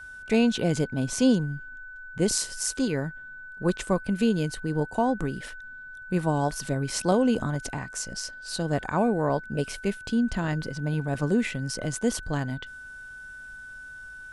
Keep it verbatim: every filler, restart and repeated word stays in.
Strange as it may seem, this sphere, which for convenience we will call brief, revolves very slowly on its axis, so that our world makes fifteen times as many revolutions as this planet.